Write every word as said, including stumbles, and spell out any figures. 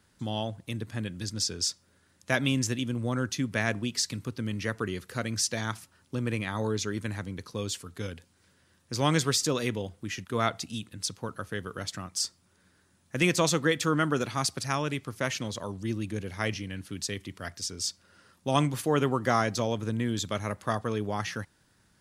small, independent businesses. That means that even one or two bad weeks can put them in jeopardy of cutting staff, limiting hours, or even having to close for good. As long as we're still able, we should go out to eat and support our favorite restaurants. I think it's also great to remember that hospitality professionals are really good at hygiene and food safety practices. Long before there were guides all over the news about how to properly wash your hands,